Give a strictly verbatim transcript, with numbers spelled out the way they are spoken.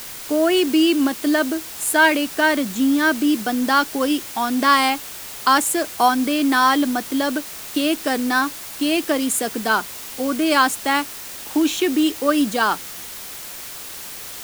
कोई बी मतलब साढ़े घर जि'यां बी बंदा कोई औंदा ऐ अस औंदे नाल मतलब केह् करना केह् करी सकदा ओह्दे आस्तै खुश बी होई जा।